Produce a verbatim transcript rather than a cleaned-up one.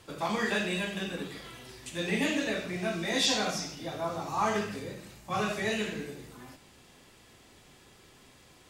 இப்போ தமிழில் நிகண்டுன்னு இருக்கு. இந்த நிகண்டில் எப்படின்னா மேஷராசிக்கு அதாவது ஆடுக்கு பல பேர்கள் இருக்குது.